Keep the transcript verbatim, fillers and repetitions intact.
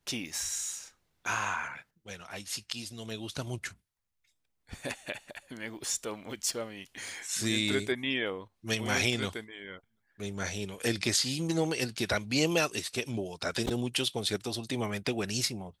Kiss. Ah, bueno, ahí sí Kiss no me gusta mucho. Me gustó mucho a mí. Muy Sí, entretenido, me muy imagino, entretenido. me imagino. El que sí, no me- el que también me, ha- es que en Bogotá ha tenido muchos conciertos últimamente buenísimos.